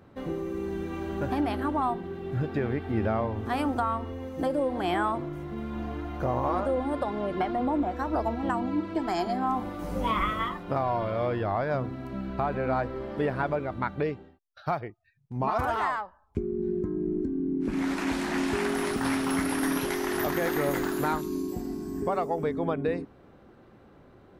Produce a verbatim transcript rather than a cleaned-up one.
Thấy mẹ khóc không? Nó chưa biết gì đâu. Thấy không con? Thấy thương mẹ không? Có. Thương với tội người mẹ mai mốt mẹ khóc là con phải lau nước mắt cho mẹ nghe không? Dạ. Trời ơi giỏi không? Thôi được rồi, bây giờ hai bên gặp mặt đi. Thôi mở, mở nào. Ok Cường, nào bắt đầu công việc của mình đi.